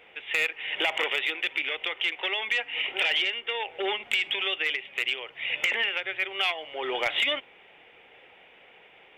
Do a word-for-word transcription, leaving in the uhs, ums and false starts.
Ser la profesión de piloto aquí en Colombia, trayendo un título del exterior. Es necesario hacer una homologación